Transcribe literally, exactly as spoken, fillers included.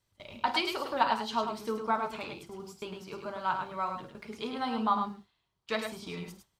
I do sort of feel like as a child you still gravitate towards things that you're going to like when you're older, because even though your mum dresses you